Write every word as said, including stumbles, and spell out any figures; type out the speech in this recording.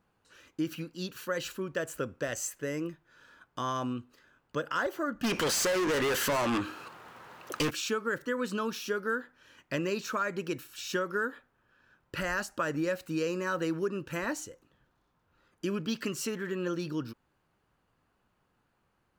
If you eat fresh fruit, that's the best thing. Um, but I've heard people say that if um, if sugar, if there was no sugar and they tried to get sugar passed by the F D A now, they wouldn't pass it. It would be considered an illegal drug.